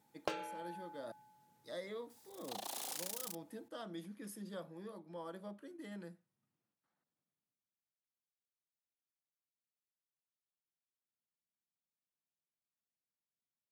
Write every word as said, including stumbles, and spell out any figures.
e começaram a jogar. E aí eu, pô, vamos lá, vamos tentar. Mesmo que seja ruim, alguma hora eu vou aprender, né?